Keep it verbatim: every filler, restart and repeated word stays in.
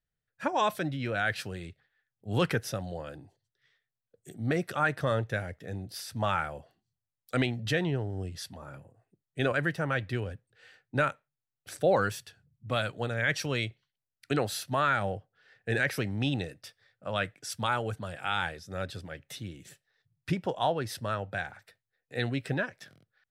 How often do you actually look at someone, make eye contact, and smile? I mean, genuinely smile. You know, every time I do it, not forced, but when I actually, you know, smile and actually mean it, I like smile with my eyes, not just my teeth, people always smile back and we connect.